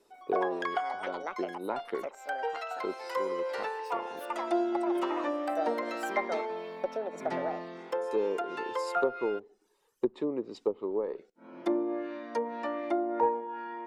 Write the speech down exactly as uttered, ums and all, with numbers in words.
they have been lacquered, so it's sort of a tack sound. So, the tune is a special way. It's a, it's a special, the tune is a special way.